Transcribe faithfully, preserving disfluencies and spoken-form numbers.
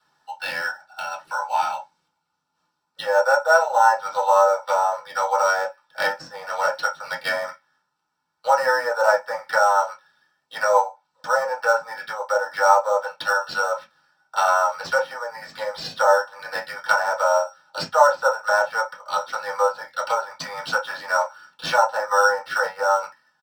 there uh, for a while. Yeah, that, that aligns with a lot of, um, you know, what I had, I had seen and what I took from the game. One area that I think, um, you know, Brandon does need to do a better job of in terms of, um, especially when these games start and then they do kind of have a, a star-studded matchup uh, from the opposing, opposing team, such as, you know, DeJounte Murray and Trae Young.